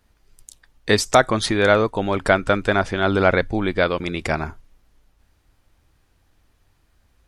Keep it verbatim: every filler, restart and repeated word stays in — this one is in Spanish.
Está considerado como el cantante nacional de la República Dominicana.